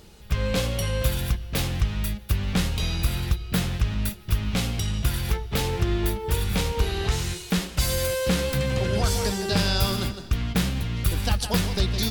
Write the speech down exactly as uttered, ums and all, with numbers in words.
Walking down, that's what they do.